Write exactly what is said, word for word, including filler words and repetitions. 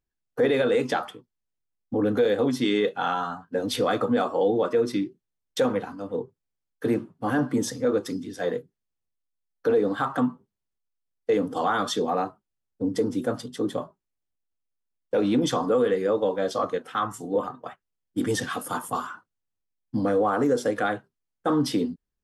佢哋嘅利益集團，無論佢係好似啊梁朝偉咁又好，或者好似張美蘭都好，佢哋慢慢變成一個政治勢力。佢哋用黑金，即係用台灣嘅説話啦，用政治金錢操作，就掩藏咗佢哋嗰個嘅所謂嘅貪腐嗰個行為，而變成合法化。唔係話呢個世界金錢